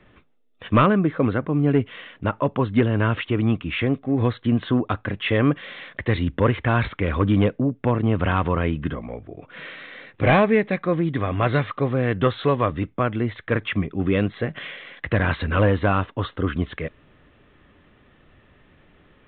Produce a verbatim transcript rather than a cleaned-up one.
Málem bychom zapomněli na opozdělé návštěvníky šenků, hostinců a krčem, kteří po rychtářské hodině úporně vrávorají k domovu. Právě takoví dva mazavkové doslova vypadli z krčmy u Věnce, která se nalézá v Ostrožnické